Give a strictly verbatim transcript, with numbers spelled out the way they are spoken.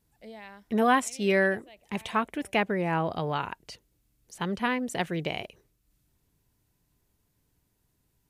In the last year, I've talked with Gabrielle a lot, sometimes every day.